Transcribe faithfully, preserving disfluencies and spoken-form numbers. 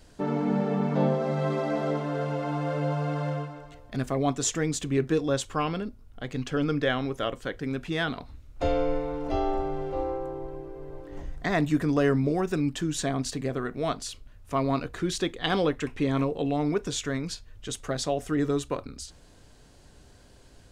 And if I want the strings to be a bit less prominent, I can turn them down without affecting the piano. And you can layer more than two sounds together at once. If I want acoustic and electric piano along with the strings, just press all three of those buttons.